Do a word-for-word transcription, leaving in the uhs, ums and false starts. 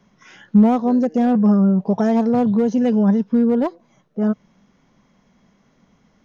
মই ক'ম যে তেওঁৰ ককাইহঁতৰ লগত গৈছিলে গুৱাহাটীত ফুৰিবলৈ তেওঁ